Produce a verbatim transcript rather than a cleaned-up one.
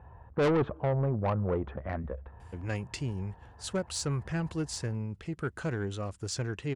There was only one way to end it. Of nineteen, swept some pamphlets and paper cutters off the center table.